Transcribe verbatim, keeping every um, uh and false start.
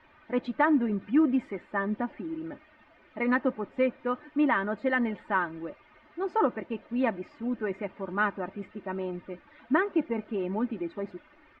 recitando in più di sessanta film. Renato Pozzetto Milano ce l'ha nel sangue, non solo perché qui ha vissuto e si è formato artisticamente, ma anche perché molti dei suoi successi